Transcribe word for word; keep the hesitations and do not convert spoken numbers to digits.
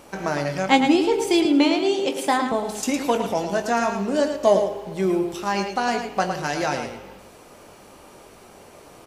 And we can see many examples ที่คนของพระเจ้าเมื่อตกอยู่ภายใต้ปัญหาใหญ่